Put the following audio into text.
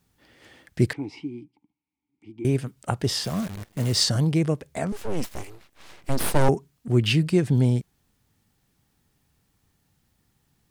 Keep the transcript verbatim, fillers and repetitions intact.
because he he gave up his son, and his son gave up everything. And so would you give me